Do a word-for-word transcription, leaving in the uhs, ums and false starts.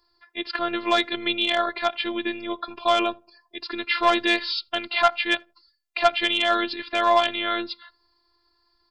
It's kind of like a mini error catcher within your compiler. It's going to try this and catch it, catch any errors if there are any errors.